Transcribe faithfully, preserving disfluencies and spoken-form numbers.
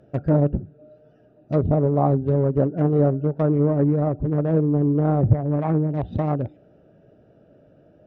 وبركاته. أسأل الله عز وجل أن يرزقني وإياكم العلم النافع والعمل الصالح.